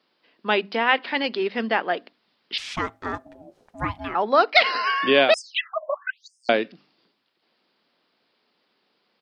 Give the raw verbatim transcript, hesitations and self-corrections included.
my dad kind of gave him that, like, shut up right now look. Yeah. Right.